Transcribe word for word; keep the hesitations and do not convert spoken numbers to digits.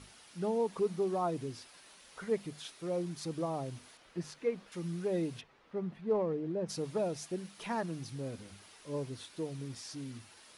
nor could the riders, crickets thrown sublime, escape from rage, from fury less averse than cannons murder o'er the stormy sea.